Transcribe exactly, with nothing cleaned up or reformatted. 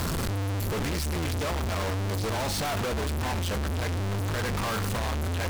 What these thieves don't know is that all S A T brothers promise are protected with credit card fraud protection